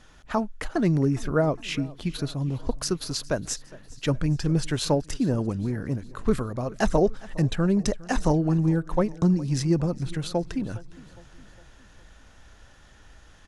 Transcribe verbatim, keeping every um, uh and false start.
How cunningly throughout she keeps us on the hooks of suspense, jumping to Mister Saltina when we are in a quiver about Ethel, and turning to Ethel when we are quite uneasy about Mister Saltina.